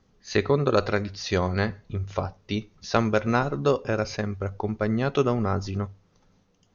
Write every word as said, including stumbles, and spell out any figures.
Secondo la tradizione, infatti, san Bernardo era sempre accompagnato da un asino.